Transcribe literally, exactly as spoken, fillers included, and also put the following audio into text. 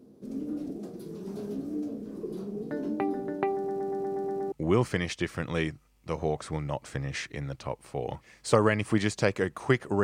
will finish differently. The Hawks will not finish in the top four. So, Ren, if we just take a quick